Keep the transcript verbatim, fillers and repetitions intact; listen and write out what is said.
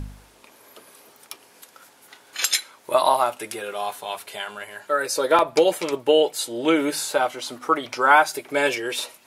Well, I'll have to get it off off camera here. Alright, so I got both of the bolts loose after some pretty drastic measures.